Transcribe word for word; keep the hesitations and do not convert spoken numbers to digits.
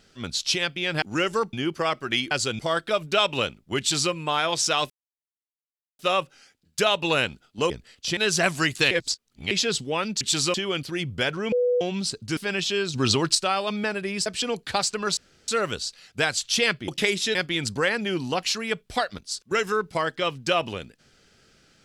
Champion River new property as a Park of Dublin, which is a mile south of Dublin. Logan Chin is everything. It's spacious one, which is a two and three bedroom homes, finishes, resort style amenities, exceptional customer service. That's Champion. Location Champion's brand new luxury apartments. River Park of Dublin.